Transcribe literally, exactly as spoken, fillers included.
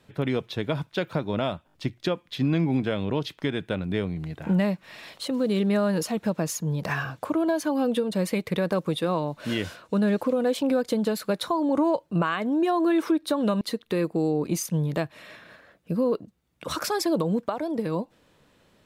배터리 업체가 합작하거나 직접 짓는 공장으로 집계됐다는 내용입니다. 네, 신문 일면 살펴봤습니다. 코로나 상황 좀 자세히 들여다보죠. 예. 오늘 코로나 신규 확진자 수가 처음으로 만 명을 훌쩍 넘측되고 있습니다. 이거 확산세가 너무 빠른데요?